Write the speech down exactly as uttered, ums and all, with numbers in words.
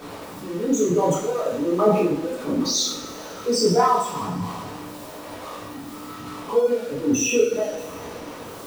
You're using God's word, you're making a difference. This is our time. All we have to do is shoot that